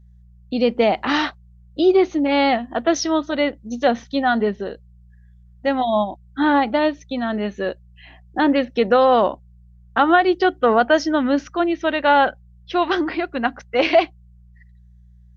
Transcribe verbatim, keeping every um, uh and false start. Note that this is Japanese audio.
入れて、あ、いいですね。私もそれ実は好きなんです。でも、はい、大好きなんです。なんですけど、あまりちょっと私の息子にそれが評判が良くなくて